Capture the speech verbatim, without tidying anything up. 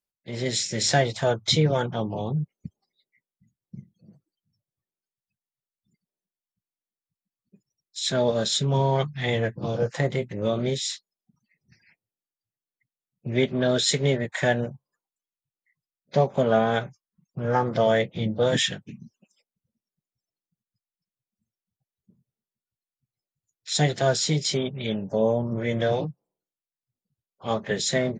This is the site of T one hormone. So a small and orthotic vermis with no significant topolar lambdoid inversion. Cytotoxicity in bone renal of the same